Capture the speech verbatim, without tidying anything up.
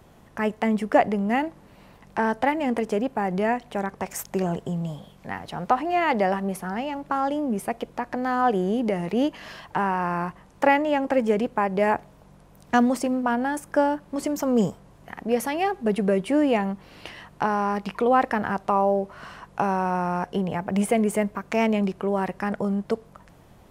kaitan juga dengan uh, tren yang terjadi pada corak tekstil ini. Nah, contohnya adalah misalnya yang paling bisa kita kenali dari uh, tren yang terjadi pada uh, musim panas ke musim semi. Nah, biasanya baju-baju yang uh, dikeluarkan atau uh, ini apa desain-desain pakaian yang dikeluarkan untuk